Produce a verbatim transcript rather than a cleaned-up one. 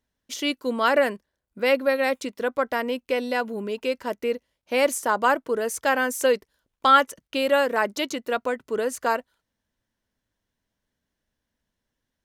श्री कुमारान वेगवेगळ्या चित्रपटांनी केल्ल्या भुमिके खातीर हेर साबार पुरस्कारां सयत पांच केरळ राज्य चित्रपट पुरस्कार,